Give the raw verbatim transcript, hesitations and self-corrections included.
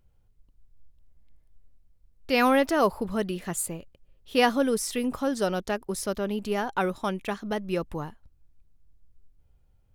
তেওঁৰ এটা অশুভ দিশ আছে, সেয়া হ'ল উচ্ছৃঙ্খল জনতাক উচটনি দিয়া আৰু সন্ত্ৰাসবাদ বিয়পোৱা।